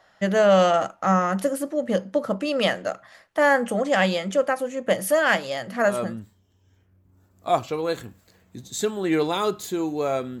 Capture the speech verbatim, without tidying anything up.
觉得啊、这个是不可不可避免的。但总体而言，就大数据本身而言，它的存 Ah, Shalom Aleichem. Similarly, you're allowed to um,